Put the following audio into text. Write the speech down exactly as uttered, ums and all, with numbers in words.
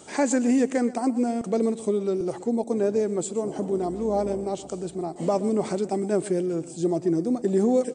حاجه اللي هي كانت عندنا قبل ما ندخل الحكومه، قلنا هذا مشروع نحبوا نعملوه على ما نعرفش قداش من عام، بعض منه حاجات عملناها في الجمعتين هذوما، اللي هو